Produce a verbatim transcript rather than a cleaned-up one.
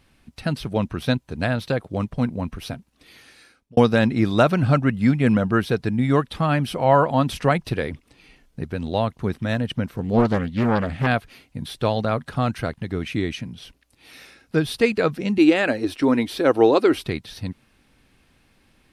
tenths of one percent. The NASDAQ, one point one percent. More than eleven hundred union members at the New York Times are on strike today. They've been locked with management for more than a year and a half in stalled-out contract negotiations. The state of Indiana is joining several other states in